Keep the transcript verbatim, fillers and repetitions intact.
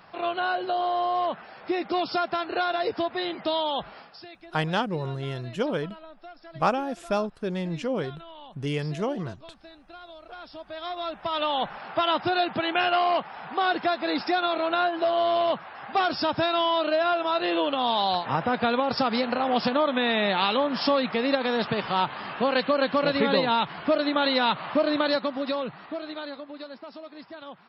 Ronaldo, qué cosa tan rara hizo Pinto. I not only enjoyed, but I felt and enjoyed the enjoyment. Pegado al palo para hacer el primero, marca Cristiano Ronaldo. Barça cero, Real Madrid uno. Ataca el Barça, bien Ramos enorme. Alonso y Khedira que despeja. Corre, corre, corre Di María. Corre Di María, corre Di María con Puyol. Corre Di María con Puyol, está solo Cristiano.